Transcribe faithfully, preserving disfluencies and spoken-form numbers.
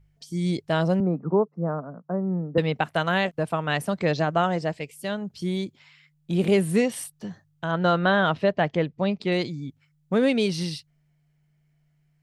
Puis dans un de mes groupes, il y a un, un de mes partenaires de formation que j'adore et j'affectionne, puis il résiste en nommant, en fait, à quel point que il... Oui, oui, mais je...